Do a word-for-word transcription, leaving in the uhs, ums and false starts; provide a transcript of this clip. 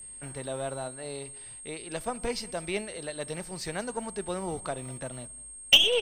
La verdad. Eh, eh, ¿La fanpage también la, la tenés funcionando? ¿Cómo te podemos buscar en internet? Sí,